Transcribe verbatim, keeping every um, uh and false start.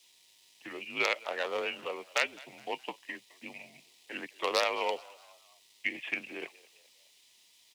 que lo ayuda a ganar el balotaje, es un voto que de un electorado que es el de